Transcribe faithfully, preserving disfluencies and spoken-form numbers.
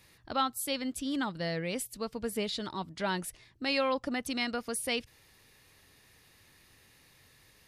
About seventeen of the arrests were for possession of drugs. Mayoral Committee member for Safe